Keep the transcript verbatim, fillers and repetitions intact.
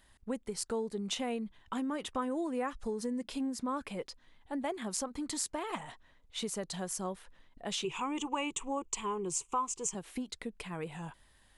With this golden chain, I might buy all the apples in the king's market, and then have something to spare, she said to herself, as she hurried away toward town as fast as her feet could carry her.